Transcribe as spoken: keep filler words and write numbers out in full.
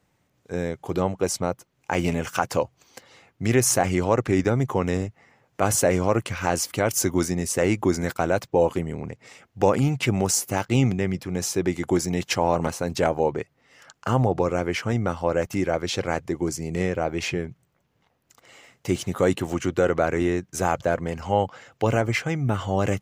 کدام قسمت عین الخطا، میره صحیح ها رو پیدا میکنه، بعد صحیح ها رو که حذف کرد سه گزینه صحیح گزینه غلط باقی میمونه. با این که مستقیم نمیتونسته بگه گزینه چهار مثلا جوابه، اما با روش های مهارتی، روش رد گزینه، روش تکنیکایی که وجود داره برای ضرب در منها، با روش های مهارتی